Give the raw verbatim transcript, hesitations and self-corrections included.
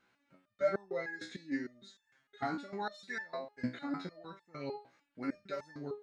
The better way is to use content aware scale and content aware fill when it doesn't work